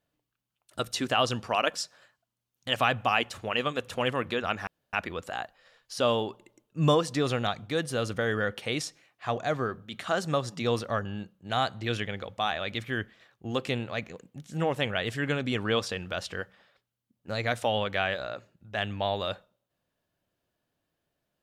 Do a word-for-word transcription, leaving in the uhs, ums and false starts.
of two thousand products. And if I buy twenty of them, if twenty of them are good, I'm ha- happy with that. So most deals are not good. So that was a very rare case. However, because most deals are n- not deals you're going to go buy, like if you're looking, like it's the normal thing, right? If you're going to be a real estate investor, like I follow a guy, uh, Ben Malla,